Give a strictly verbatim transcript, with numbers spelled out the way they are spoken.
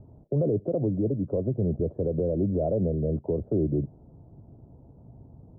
Una lettera vuol dire di cose che mi piacerebbe realizzare nel, nel corso dei due